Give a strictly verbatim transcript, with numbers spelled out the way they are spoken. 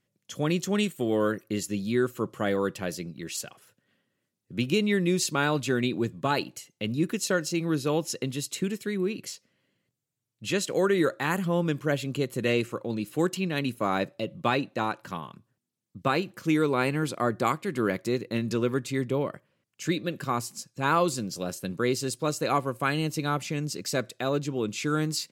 twenty twenty-four is the year for prioritizing yourself. Begin your new smile journey with Byte, and you could start seeing results in just two to three weeks. Just order your at-home impression kit today for only fourteen ninety-five at byte dot com. Byte clear aligners are doctor-directed and delivered to your door. Treatment costs thousands less than braces, plus they offer financing options, accept eligible insurance,